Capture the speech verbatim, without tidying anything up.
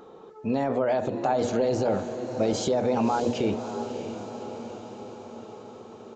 Never advertise razor by shaving a monkey.